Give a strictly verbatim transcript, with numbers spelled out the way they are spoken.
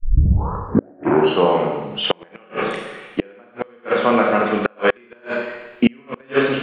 son, son menores. Y además nueve personas han resultado heridas y uno de ellos es